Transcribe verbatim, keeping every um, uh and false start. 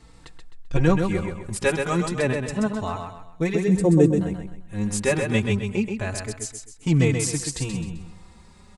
Pinocchio, instead of going to bed at ten o'clock, waited until midnight, and instead of making eight baskets, he made sixteen.